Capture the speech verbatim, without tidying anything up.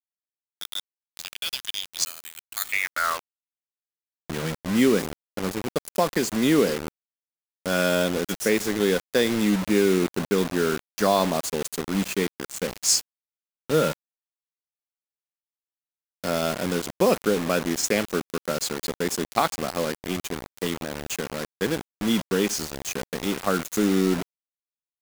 Other videos uh, they've been talking about mewing. And I was like, what the fuck is mewing? And it's basically a thing you do to build your jaw muscles to reshape your face. Ugh. Uh, and there's a book written by these Stanford professors that basically talks about how, like, ancient cavemen and shit, like, they didn't need braces and shit. They ate hard food.